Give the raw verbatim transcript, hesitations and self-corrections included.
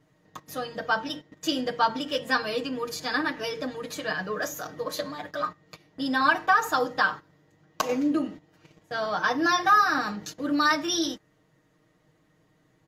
So இந்த public C இந்த public exam எழுதி முடிச்சிட்டேன்னா நான் டுவெல்த்தை முடிச்சிடுவேன். அதோட சந்தோஷமா இருக்கலாம். நீ நார்த்தா சவுத்தா ரெண்டும். ஸோ அதனால்தான் ஒரு மாதிரி